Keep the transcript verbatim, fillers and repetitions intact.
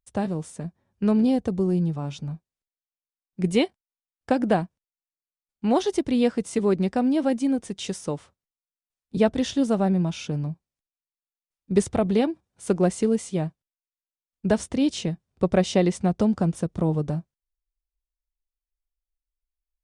ставился, но мне это было и не важно. Где? Когда? Можете приехать сегодня ко мне в одиннадцать часов? Я пришлю за вами машину. Без проблем, согласилась я. До встречи, попрощались на том конце провода.